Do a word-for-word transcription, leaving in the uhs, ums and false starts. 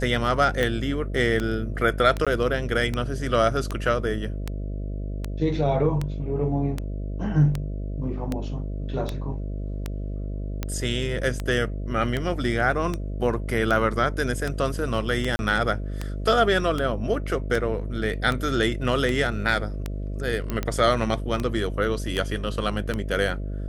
Se llamaba el libro, el retrato de Dorian Gray. No sé si lo has escuchado de ella. Sí, claro, es un libro muy, muy famoso, un clásico. Sí, este, a mí me obligaron porque la verdad en ese entonces no leía nada. Todavía no leo mucho, pero le, antes leí, no leía nada. Eh, me pasaba nomás jugando videojuegos y haciendo solamente mi tarea.